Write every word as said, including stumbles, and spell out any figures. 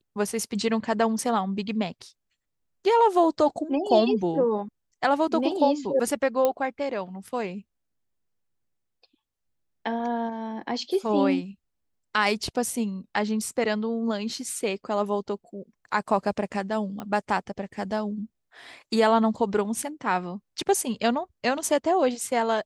Vocês pediram cada um, sei lá, um Big Mac. E ela voltou com um Nem combo. isso, Ela voltou com um nem isso. combo. Você pegou o quarteirão, não foi? Ah, acho que sim. Foi. Aí, tipo assim, a gente esperando um lanche seco, ela voltou com a coca pra cada um, a batata pra cada um. E ela não cobrou um centavo. Tipo assim, eu não, eu não sei até hoje se ela